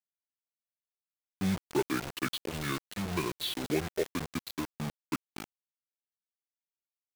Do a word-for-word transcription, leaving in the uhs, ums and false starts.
food prepping takes only a few minutes, so one often gets their food quickly.